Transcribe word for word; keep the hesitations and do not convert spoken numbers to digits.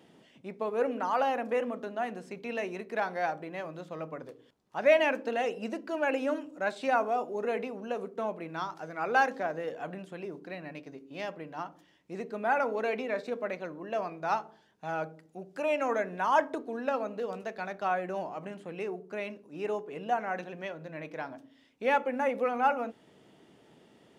இப்போ வெறும் நாலாயிரம் பேர் மட்டும்தான் இந்த சிட்டியில் இருக்கிறாங்க அப்படின்னே வந்து சொல்லப்படுது. அதே நேரத்தில் இதுக்கு மேலேயும் ரஷ்யாவை ஒரு அடி உள்ளே விட்டோம் அப்படின்னா அது நல்லா இருக்காது அப்படின்னு சொல்லி உக்ரைன் நினைக்குது. ஏன் அப்படின்னா இதுக்கு மேலே ஒரு அடி ரஷ்ய படைகள் உள்ளே வந்தால் உக்ரைனோட நாட்டுக்குள்ளே வந்து வந்த கணக்காயிடும் அப்படின்னு சொல்லி உக்ரைன், யூரோப் எல்லா நாடுகளுமே வந்து நினைக்கிறாங்க. ஏன் அப்படின்னா இவ்வளோ நாள் வந்து